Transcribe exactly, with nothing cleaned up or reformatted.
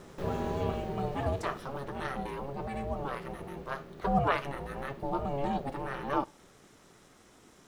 มึงก็รู้จักเขามาตั้งนานแล้วมึงก็ไม่ได้วุ่นวายขนาดนั้นปะถ้าวุ่นวายขนาดนั้นนะกูว่ามึงเลิกไปตั้งนานแล้ว